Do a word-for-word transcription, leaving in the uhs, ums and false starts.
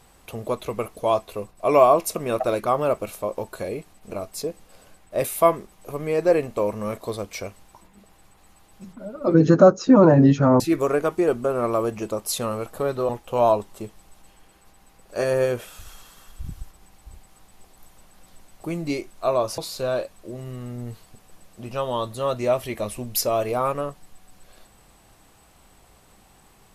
Sono quattro per quattro. Allora, alzami la telecamera per fa... Ok, grazie. E fam... fammi vedere intorno che cosa c'è. La vegetazione, diciamo. Sì, vorrei capire bene la vegetazione, perché vedo molto alti. E... Quindi, allora, se fosse un... diciamo una zona di Africa subsahariana...